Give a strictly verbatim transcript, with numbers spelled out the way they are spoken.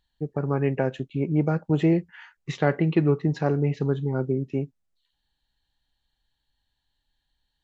ये परमानेंट आ चुकी है। ये बात मुझे स्टार्टिंग के दो तीन साल में ही समझ में आ गई थी।